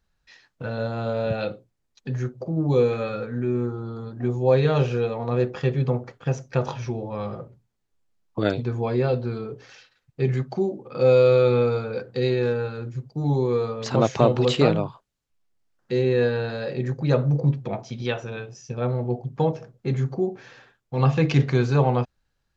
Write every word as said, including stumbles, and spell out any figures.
Euh, du coup, euh, le, le voyage, on avait prévu donc presque quatre jours euh, Ouais. de voyage. De, et du coup, euh, et, euh, du coup euh, Ça moi, n'a je suis pas en abouti Bretagne. alors. Et, euh, et du coup, il y a beaucoup de pentes. Il y a, c'est c'est vraiment beaucoup de pentes. Et du coup, on a fait quelques heures. On a